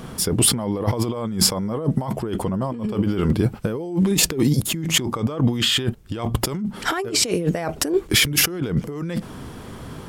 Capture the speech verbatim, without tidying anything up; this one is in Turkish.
Bu sınavlara hazırlanan insanlara makroekonomi anlatabilirim diye. E, o işte iki üç yıl kadar bu işi yaptım. Hangi e, şehirde yaptın? Şimdi şöyle örnek